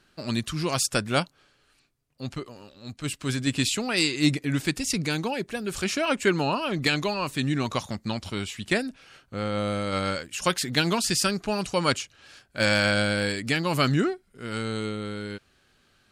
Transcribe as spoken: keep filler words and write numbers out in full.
On est toujours à ce stade-là. On peut, on peut se poser des questions et, et le fait est, c'est que Guingamp est plein de fraîcheur actuellement. Hein. Guingamp a fait nul encore contre Nantes ce week-end. Euh, je crois que c'est, Guingamp c'est cinq points en trois matchs. Euh, Guingamp va mieux. Euh,